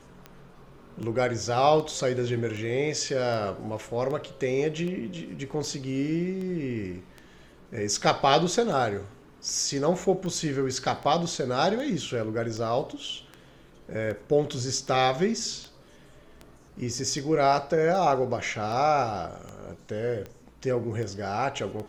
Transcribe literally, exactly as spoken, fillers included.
lugares altos, saídas de emergência, uma forma que tenha de, de, de conseguir é, escapar do cenário. Se não for possível escapar do cenário, é isso, é lugares altos, é, pontos estáveis e se segurar até a água baixar, até ter algum resgate, alguma